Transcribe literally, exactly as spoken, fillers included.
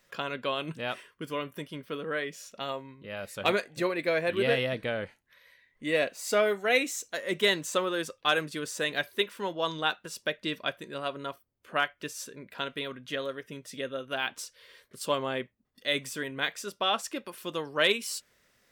kind of gone yep. with what I'm thinking for the race. Um, yeah. So I'm, do you want me to go ahead with yeah, it? Yeah, yeah, go. Yeah. So race, again, some of those items you were saying, I think from a one lap perspective, I think they'll have enough practice and kind of being able to gel everything together that that's why my eggs are in Max's basket. But for the race,